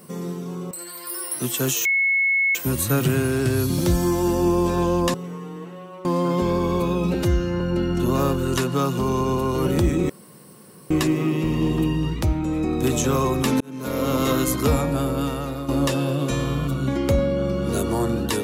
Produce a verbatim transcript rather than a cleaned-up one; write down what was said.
دو چشم تر مو دو ابر بهاری به جان دل از غم نمانده